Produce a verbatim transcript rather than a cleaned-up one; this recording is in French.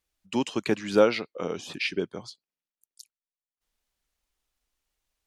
d'autres cas d'usage euh, chez Vapers.